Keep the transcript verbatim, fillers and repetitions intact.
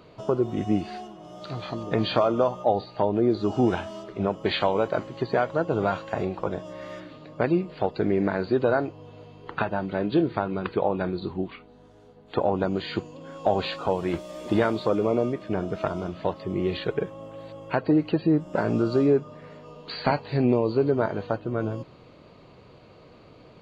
خود بیبی انشاءالله آستانه ظهور هست. اینا بشارت، البته کسی حق نداره وقت تعیین کنه، ولی فاطمه مرضیه دارن قدم رنجه میفرمن تو عالم ظهور، تو عالم شب آشکاری. دیگه امثال من هم میتونن بفهمن فاطمیه شده. حتی یک کسی به اندازه سطح نازل معرفت منم